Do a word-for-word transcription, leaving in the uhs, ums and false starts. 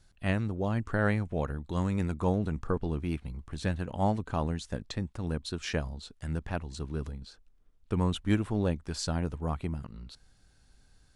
and the wide prairie of water glowing in the gold and purple of evening presented all the colors that tint the lips of shells and the petals of lilies. The most beautiful lake this side of the Rocky Mountains.